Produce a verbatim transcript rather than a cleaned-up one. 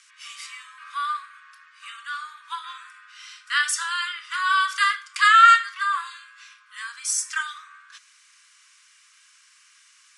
If you want, you know what, there's a love that cannot lie. Love is strong.